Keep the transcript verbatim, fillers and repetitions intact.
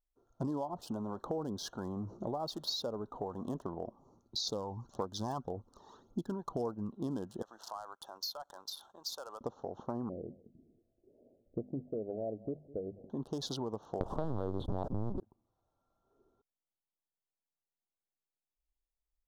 A new option in the recording screen allows you to set a recording interval. So, for example, you can record an image every five or ten seconds instead of at the full frame rate. This can save a lot of disk space in cases where the full frame rate is not needed.